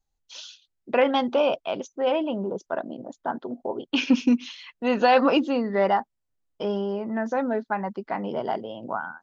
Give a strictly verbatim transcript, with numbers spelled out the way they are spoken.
Realmente el estudiar el inglés para mí no es tanto un hobby. Si soy muy sincera, eh, no soy muy fanática ni de la lengua,